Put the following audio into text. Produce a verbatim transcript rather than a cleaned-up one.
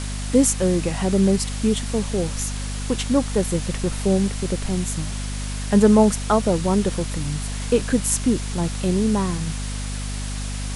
This ogre had a most beautiful horse, which looked as if it were formed with a pencil, and amongst other wonderful things, it could speak like any man.